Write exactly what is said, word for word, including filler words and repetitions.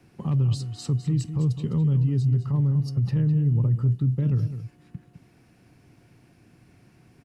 others, so please post your own ideas in the comments and tell me what I could do better.